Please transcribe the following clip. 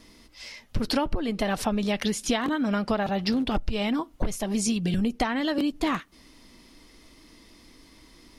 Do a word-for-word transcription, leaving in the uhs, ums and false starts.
Purtroppo l'intera famiglia cristiana non ha ancora raggiunto appieno questa visibile unità nella verità.